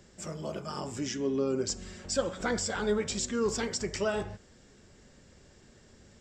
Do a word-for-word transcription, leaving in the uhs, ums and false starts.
for a lot of our visual learners. So thanks to Annie Ritchie School, thanks to Claire.